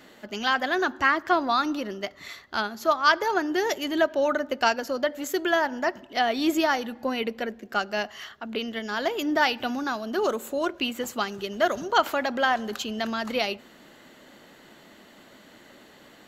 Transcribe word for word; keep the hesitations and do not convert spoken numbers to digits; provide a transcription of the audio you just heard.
பார்த்தீங்களா, அதெல்லாம் நான் பேக்காக வாங்கியிருந்தேன். ஸோ அதை வந்து இதில் போடுறதுக்காக, ஸோ தட் விசிபிளாக இருந்தால் ஈஸியாக இருக்கும் எடுக்கிறதுக்காக அப்படின்றனால இந்த ஐட்டமும் நான் வந்து ஒரு ஃபோர் பீசஸ் வாங்கியிருந்தேன். ரொம்ப அஃபோர்டபுளாக இருந்துச்சு இந்த மாதிரி ஐட்டம்.